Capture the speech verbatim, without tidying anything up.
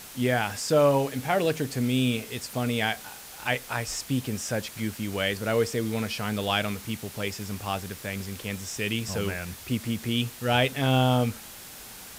Yeah. So Empowered Electric, to me, it's funny. I, I, I speak in such goofy ways, but I always say we want to shine the light on the people, places, and positive things in Kansas City. So oh, man. P P P, right? Um,